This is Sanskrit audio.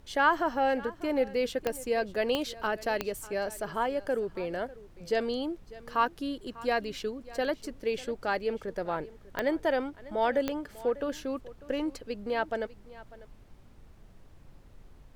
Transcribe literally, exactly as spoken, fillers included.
शाहः नृत्यनिर्देशकस्य गणेश आचार्यस्य सहायकरूपेण जमीन, खाकी इत्यादिषु चलच्चित्रेषु कार्यं कृतवान्, अनन्तरं मॉडलिंग्, फोटोशूट्, प्रिंट् विज्ञापन